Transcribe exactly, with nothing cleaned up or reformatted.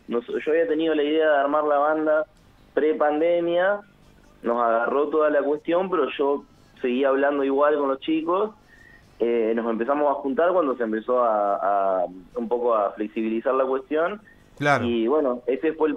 Nos, yo había tenido la idea de armar la banda pre-pandemia, nos agarró toda la cuestión, pero yo seguía hablando igual con los chicos. Eh, nos empezamos a juntar cuando se empezó a, a un poco a flexibilizar la cuestión. Claro. Y bueno, ese fue el